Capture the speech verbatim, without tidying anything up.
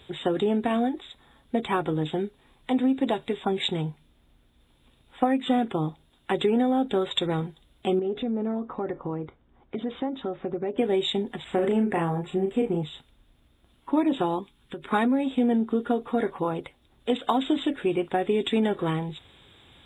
sodium balance, metabolism, and reproductive functioning. For example, adrenal aldosterone, a major mineral corticoid, is essential for the regulation of sodium balance in the kidneys. Cortisol, the primary human glucocorticoid, is also secreted by the adrenal glands.